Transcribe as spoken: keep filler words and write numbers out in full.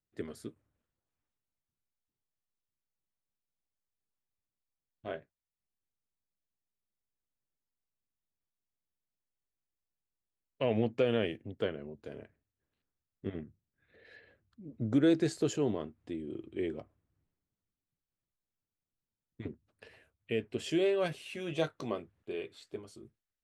てます？はい。あ、もったいない、もったいない、もったいない。うん。グレイテスト・ショーマンっていう映画。うん。えっと、主演はヒュー・ジャックマンって知ってます？